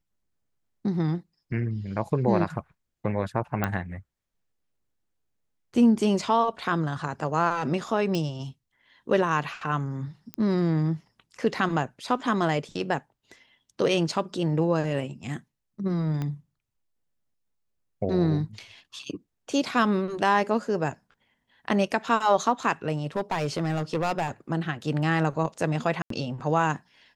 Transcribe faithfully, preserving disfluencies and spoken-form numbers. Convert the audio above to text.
อือหืออืมแล้วคุณโบล่ะครับอืม คุณโบชอบทำอาหารไหมจริงๆชอบทำนะคะแต่ว่าไม่ค่อยมีเวลาทำอืมคือทำแบบชอบทำอะไรที่แบบตัวเองชอบกินด้วยอะไรอย่างเงี้ยอืมโอ้อืมที่ที่ทำได้ก็คือแบบอันนี้กะเพราข้าวผัดอะไรอย่างงี้ทั่วไปใช่ไหมเราคิดว่าแบบมันหากินง่ายเราก็จะไม่ค่อยทำเองเพราะว่า